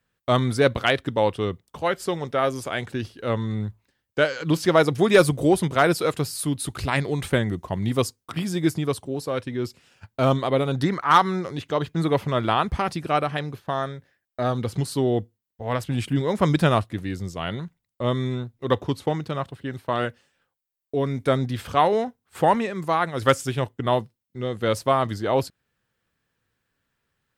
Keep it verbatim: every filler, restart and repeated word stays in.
ähm, sehr breit gebaute Kreuzung und da ist es eigentlich, ähm, da, lustigerweise, obwohl die ja so groß und breit ist, öfters zu, zu kleinen Unfällen gekommen. Nie was Riesiges, nie was Großartiges. Ähm, aber dann an dem Abend, und ich glaube, ich bin sogar von einer LAN-Party gerade heimgefahren, ähm, das muss so, boah, lass mich nicht lügen, irgendwann Mitternacht gewesen sein. Ähm, oder kurz vor Mitternacht auf jeden Fall. Und dann die Frau vor mir im Wagen, also ich weiß jetzt nicht noch genau, ne, wer es war, wie sie aussieht.